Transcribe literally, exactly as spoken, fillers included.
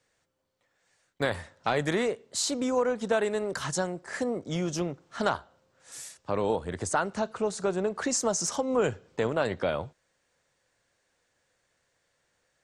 네, 아이들이 십이월을 기다리는 가장 큰 이유 중 하나, 바로 이렇게 산타클로스가 주는 크리스마스 선물 때문 아닐까요?